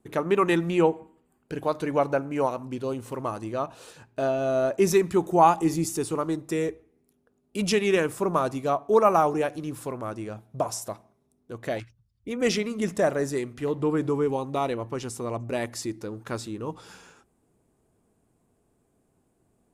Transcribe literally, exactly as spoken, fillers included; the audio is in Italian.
perché almeno nel mio, per quanto riguarda il mio ambito informatica, eh, esempio qua esiste solamente ingegneria informatica o la laurea in informatica, basta, ok? Invece in Inghilterra, esempio, dove dovevo andare, ma poi c'è stata la Brexit, un casino,